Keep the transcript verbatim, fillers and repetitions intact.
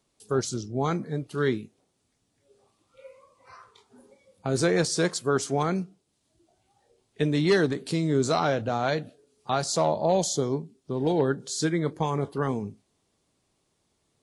verses one and three. Isaiah six, verse one. In the year that King Uzziah died, I saw also the Lord sitting upon a throne,